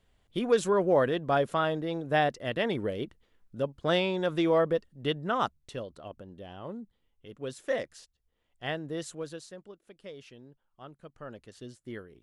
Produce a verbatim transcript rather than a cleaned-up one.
He was rewarded by finding that, at any rate, the plane of the orbit did not tilt up and down. It was fixed, and this was a simplification on Copernicus's theory.